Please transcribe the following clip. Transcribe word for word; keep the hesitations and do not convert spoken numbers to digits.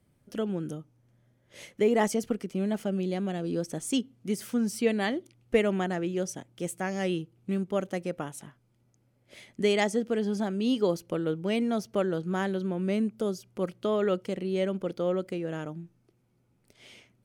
otro mundo. De gracias porque tiene una familia maravillosa, sí, disfuncional, pero maravillosa, que están ahí, no importa qué pasa. De gracias por esos amigos, por los buenos, por los malos momentos, por todo lo que rieron, por todo lo que lloraron.